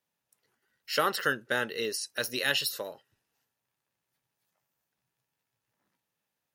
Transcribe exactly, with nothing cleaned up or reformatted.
Sean's current band is As the Ashes Fall.